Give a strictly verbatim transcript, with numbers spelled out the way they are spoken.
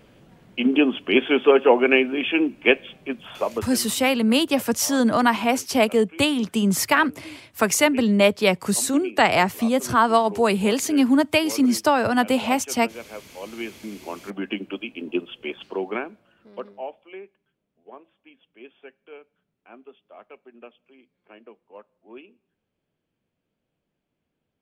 Indian Space Research Organization gets its sub- På sociale medier for tiden under hashtagget Del din skam. For eksempel Nadia Kusun, der er fireogtredive år og bor i Helsinge. Hun har delt sin historie under det hashtag. But of late, once the space sector and the startup industry kind of got going,